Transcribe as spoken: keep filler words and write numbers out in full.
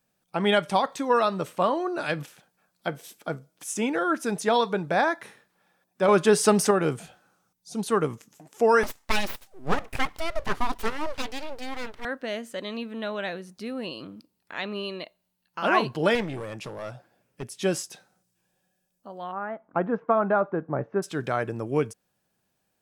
I mean, I've talked to her on the phone. I've, I've, I've seen her since y'all have been back. That was just some sort of, some sort of forest. What kept it the whole time? I didn't do it on purpose. I didn't even know what I was doing. I mean, I, I don't blame you, Angela. It's just a lot. I just found out that my sister died in the woods.